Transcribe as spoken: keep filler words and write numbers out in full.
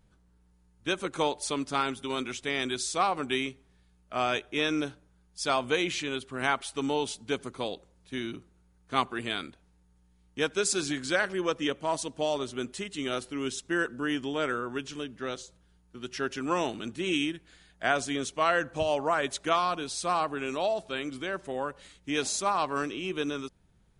difficult sometimes to understand. His sovereignty uh, in salvation is perhaps the most difficult to comprehend. Yet this is exactly what the Apostle Paul has been teaching us through his Spirit-breathed letter originally addressed to the church in Rome. Indeed, as the inspired Paul writes, God is sovereign in all things, therefore he is sovereign even in the...